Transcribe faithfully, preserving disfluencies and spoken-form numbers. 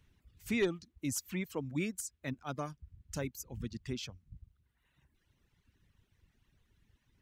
Field is free from weeds and other types of vegetation.